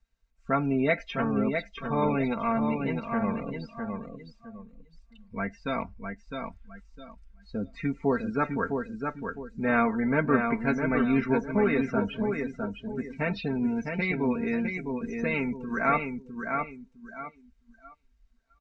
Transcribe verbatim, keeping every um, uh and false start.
From the external ropes, external pulling on the internal ropes, internal ropes, like so, like so, like so. So two forces so upward, two forces upward. Now remember, now, because remember, of my usual pulley assumption, pulley assumption, the tension in this cable is the same throughout, throughout, throughout.